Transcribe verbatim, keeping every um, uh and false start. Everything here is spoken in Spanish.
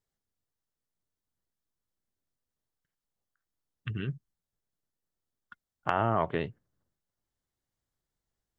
Ujú. Ah, ok.